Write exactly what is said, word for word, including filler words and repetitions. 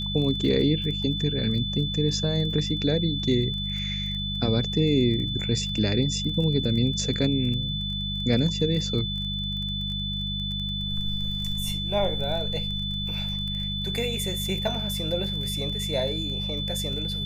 como que hay gente realmente interesada en reciclar y que aparte de reciclar en sí, como que también sacan ganancia de eso. Sí, la verdad es... ¿Tú qué dices? Si estamos haciendo lo suficiente, si hay gente haciendo lo suficiente